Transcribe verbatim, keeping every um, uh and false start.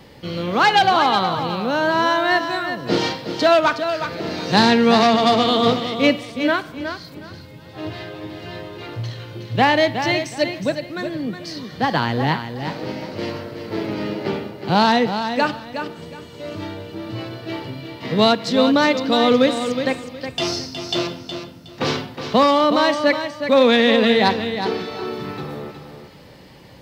Right along, to rock and roll. It's not that it takes equipment that I lack. I've got what you might call respect for my sacroiliac.